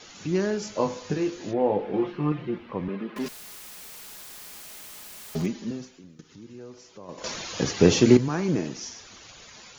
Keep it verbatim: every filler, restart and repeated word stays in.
Fears of trade war also hit communities. Witnessed in material stocks, especially miners.